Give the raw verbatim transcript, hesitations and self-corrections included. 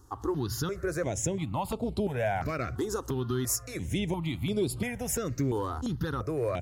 a promoção e preservação de nossa cultura. Parabéns a todos e viva o Divino Espírito Santo, Imperador.